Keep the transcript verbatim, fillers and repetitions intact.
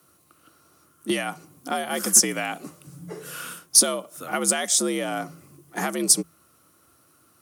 Yeah, I, I could see that. So I was actually uh, having some